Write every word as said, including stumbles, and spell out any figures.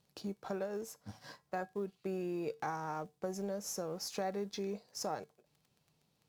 key pillars. That would be uh, business, so strategy. So